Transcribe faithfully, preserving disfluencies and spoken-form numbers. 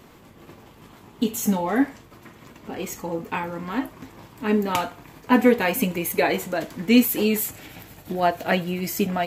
Itsnor, but it's called Aromat. I'm not advertising this, guys, but this is what I use in my